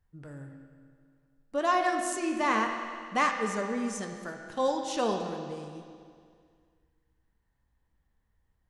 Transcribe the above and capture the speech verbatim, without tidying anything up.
Burr. But I don't see that. That was a reason for cold shouldering me.